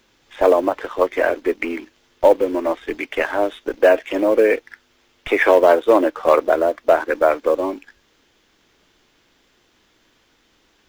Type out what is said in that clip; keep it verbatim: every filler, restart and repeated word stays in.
سلامت خاک اردبیل، آب مناسبی که هست، در کنار کشاورزان کاربلد، بهره برداران